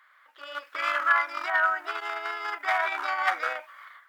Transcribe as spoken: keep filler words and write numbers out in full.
Kita menjauhi dan nyala